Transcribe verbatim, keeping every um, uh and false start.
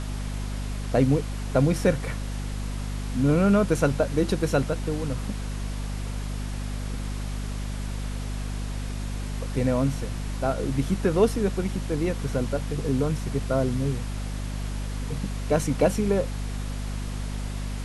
Está ahí muy, está muy cerca. No, no, no, te salta, de hecho te saltaste uno. Tiene once. Está, dijiste doce y después dijiste diez, te saltaste el once que estaba al medio. Casi, casi le...